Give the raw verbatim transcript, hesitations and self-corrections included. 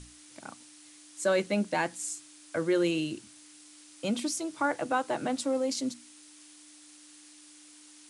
Go. So I think that's a really interesting part about that mentor relationship.